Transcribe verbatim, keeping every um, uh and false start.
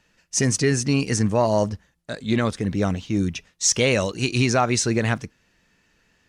since Disney is involved, uh, you know it's going to be on a huge scale. He, he's obviously going to have to